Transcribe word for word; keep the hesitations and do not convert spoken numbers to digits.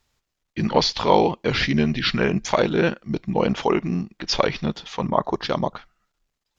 In Ostrau erschienen die schnellen Pfeile mit neun Folgen, gezeichnet von Marco Czermak.